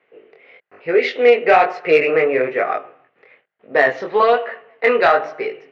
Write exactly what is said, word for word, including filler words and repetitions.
You wish me Godspeed in my new job. Best of luck and Godspeed.